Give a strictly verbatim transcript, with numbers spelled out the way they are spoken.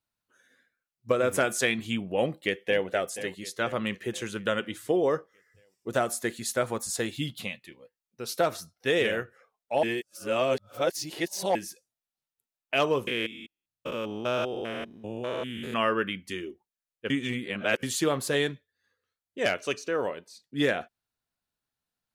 But that's not saying he won't get there without sticky stuff. I mean, pitchers have done it before without sticky stuff. What's to say he can't do it? The stuff's there. All it is elevate a level you can already do. And that, you see what I'm saying? Yeah, it's like steroids. Yeah.